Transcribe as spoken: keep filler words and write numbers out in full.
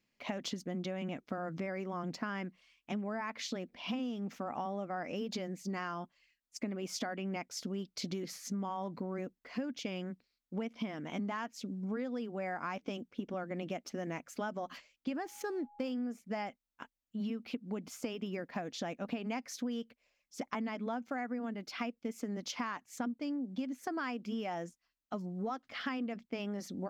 coach has been doing it for a very long time. And we're actually paying for all of our agents now. It's going to be starting next week to do small group coaching with him. And that's really where I think people are going to get to the next level. Give us some things that you could, would say to your coach, like, okay, next week, so, and I'd love for everyone to type this in the chat, something, give some ideas of what kind of things